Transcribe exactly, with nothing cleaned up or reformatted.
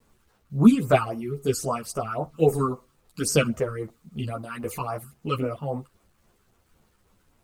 We value this lifestyle over the sedentary, you know, nine to five, living at home.